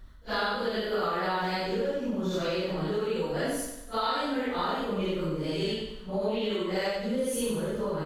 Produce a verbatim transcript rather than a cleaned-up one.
தாக்குதலுக்கு ஆளான இருபத்தி மூன்று வயது மதுரை யோகஸ் காயங்கள் ஆறிக்கொண்டிருக்கும் நிலையில் மோமியில் உள்ள யுஎஸ்ஏ மருத்துவமனை